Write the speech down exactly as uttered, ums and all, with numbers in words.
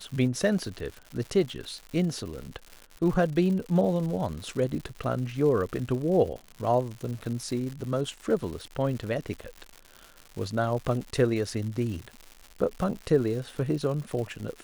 been sensitive, litigious, insolent, who had been more than once ready to plunge Europe into war rather than concede the most frivolous point of etiquette, was now punctilious indeed, but punctilious for his unfortunate